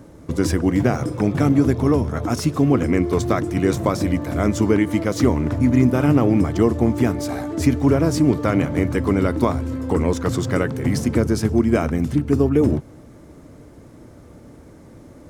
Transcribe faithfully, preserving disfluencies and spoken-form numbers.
de seguridad con cambio de color, así como elementos táctiles facilitarán su verificación y brindarán aún mayor confianza. Circulará simultáneamente con el actual. Conozca sus características de seguridad en doble u doble u doble u punto